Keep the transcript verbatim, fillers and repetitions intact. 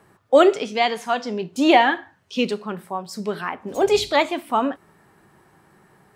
Und ich werde es heute mit dir ketokonform zubereiten. Und ich spreche vom